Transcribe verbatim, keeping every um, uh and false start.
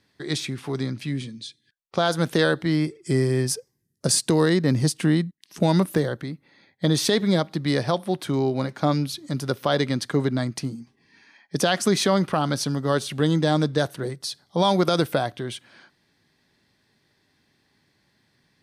issue for the infusions. Plasma therapy is a storied and historied form of therapy and is shaping up to be a helpful tool when it comes into the fight against COVID nineteen. It's actually showing promise in regards to bringing down the death rates, along with other factors,